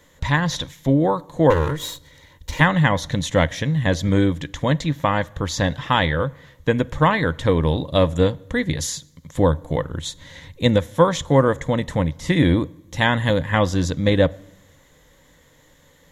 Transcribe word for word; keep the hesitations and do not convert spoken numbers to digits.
Past four quarters, townhouse construction has moved twenty-five percent higher than the prior total of the previous four quarters. In the first quarter of twenty twenty-two, townhouses made up